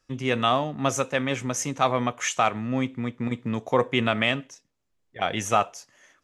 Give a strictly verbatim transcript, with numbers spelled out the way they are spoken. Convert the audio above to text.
Um dia não, mas até mesmo assim estava-me a custar muito, muito, muito no corpo e na mente. Yeah, exato.